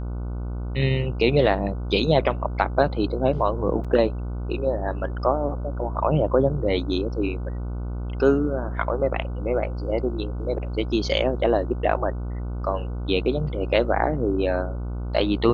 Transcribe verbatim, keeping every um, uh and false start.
Ừm, kiểu như là chỉ nhau trong học tập á, thì tôi thấy mọi người ok. Kiểu như là mình có, có câu hỏi hay là có vấn đề gì á thì mình cứ hỏi mấy bạn, thì mấy bạn sẽ đương nhiên mấy bạn sẽ chia sẻ và trả lời giúp đỡ mình. Còn về cái vấn đề cãi vã thì ờ, tại vì tôi